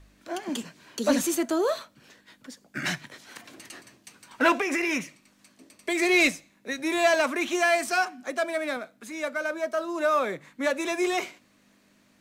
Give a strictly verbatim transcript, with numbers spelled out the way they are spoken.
¿Que, que ya hiciste todo? Pues... ¡Aló, Pixeris! ¡Pixeris! Dile a la frígida esa. Ahí está, mira, mira. Sí, acá la vida está dura, oye. Mira, dile, dile.